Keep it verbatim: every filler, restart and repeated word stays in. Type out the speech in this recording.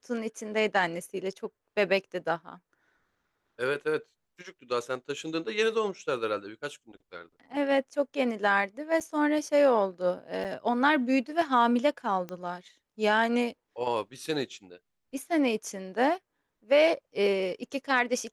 kutunun içindeydi annesiyle. Çok bebekti daha. Evet, evet. Çocuktu daha, sen taşındığında yeni doğmuşlardı herhalde. Birkaç günlüklerdi. Evet, çok yenilerdi ve sonra şey oldu. E, onlar büyüdü ve hamile kaldılar. Yani Aa, bir sene içinde. bir sene içinde ve e, iki kardeş